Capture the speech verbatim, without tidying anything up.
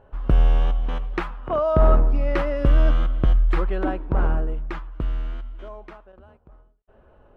Oh yeah, twerk it like Miley. Don't pop it like